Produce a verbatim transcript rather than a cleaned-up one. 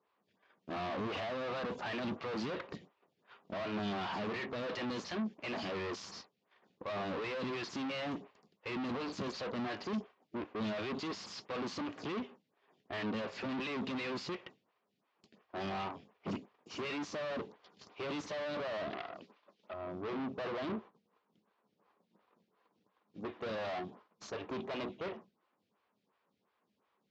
Uh, we have our final project on uh, hybrid power generation in highways. Uh, we are using a renewable source of energy uh, which is pollution free and uh, friendly. You can use it. Uh, here is our here is our uh, uh, wind turbine with uh, circuit connected.